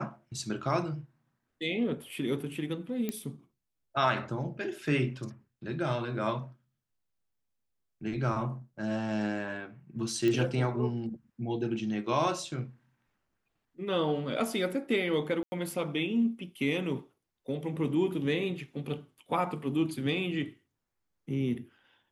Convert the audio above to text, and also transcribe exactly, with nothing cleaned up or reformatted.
esse mercado? Sim, eu tô te, eu tô te ligando pra isso. Ah, então perfeito. Legal, legal, legal. É, você Você já já tem comprou? algum modelo de negócio? Não, assim, até tenho. Eu quero começar bem pequeno. Compra um produto, vende, compra quatro produtos e vende.